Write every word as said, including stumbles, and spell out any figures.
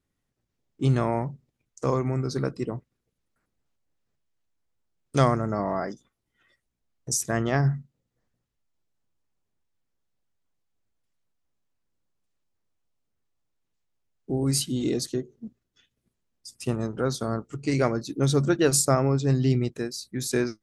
Y no, todo el mundo se la tiró. No, no, no, ay, extraña. Uy, sí, es que tienes razón, porque digamos, nosotros ya estábamos en límites y ustedes